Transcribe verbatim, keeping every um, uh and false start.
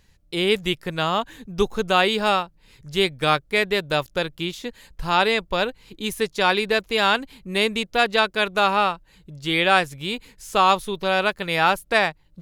एह् दिक्खना दुखदाई हा जे गाह्कै दे दफतर किश थाह्‌रें पर इस चाल्ली दा ध्यान नेईं दित्ता जा करदा हा जेह्ड़ा इसगी साफ-सुथरा रक्खने आस्तै।